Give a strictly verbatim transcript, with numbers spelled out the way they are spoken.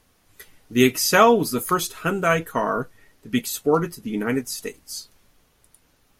The Excel was the first Hyundai car to be exported to the United States.